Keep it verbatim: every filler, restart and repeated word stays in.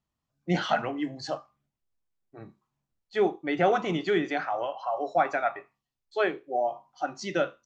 你很容易误测，嗯，就每条问题你就已经好和好和坏在那边，所以我很记得